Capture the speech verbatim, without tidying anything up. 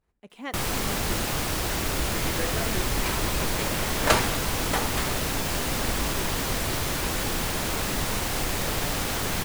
I can't.